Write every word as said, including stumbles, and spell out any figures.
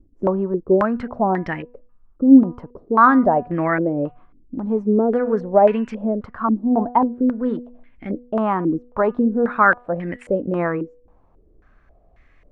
So he was going to Klondike, going to Klondike, Nora May, when his mother was writing to him to come home every week, and Anne was breaking her heart for him at Saint Mary's.